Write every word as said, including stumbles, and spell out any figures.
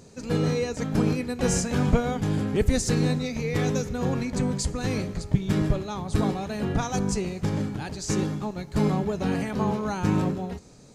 Lily as a queen in December. If you're seeing you here, there's no need to explain, cause people are swallowed in politics. I just sit on the corner with a hammer around.